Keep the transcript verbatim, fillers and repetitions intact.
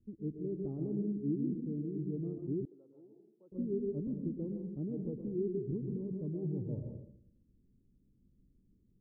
એટલે તાલમની એવી શ્રેણી જેમાં એક લઘુ, પછી એક અનુશ્રુતમ અને પછી એક ધ્રુતનો સમૂહ હોય.